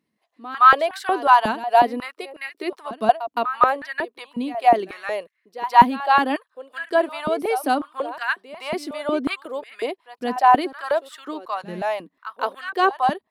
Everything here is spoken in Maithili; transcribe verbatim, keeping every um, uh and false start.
मानेकशॉ द्वारा राजनीतिक नेतृत्व पर अपमानजनक टिप्पणी कयल गेलनि, जाहि कारण हुनकर विरोधीसभ हुनका देश विरोधीक रूपमे प्रचारित करब शुरू कऽ देलनि आ हुनका पर